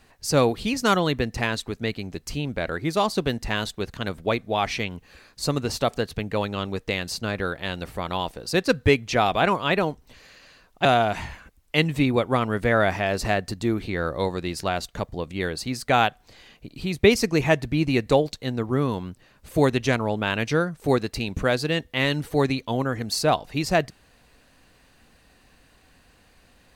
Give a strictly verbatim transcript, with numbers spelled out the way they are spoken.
So he's not only been tasked with making the team better, he's also been tasked with kind of whitewashing some of the stuff that's been going on with Dan Snyder and the front office. It's a big job. I don't I don't uh, envy what Ron Rivera has had to do here over these last couple of years. He's got he's basically had to be the adult in the room for the general manager, for the team president, and for the owner himself. He's had